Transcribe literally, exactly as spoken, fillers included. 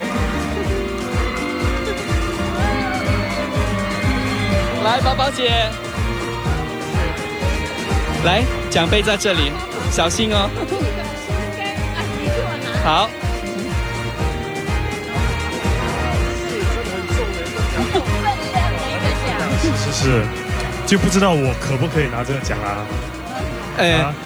来，宝宝姐，来，奖杯在这里，小心哦。好。是是是，就不知道我可不可以拿这个奖啊？哎。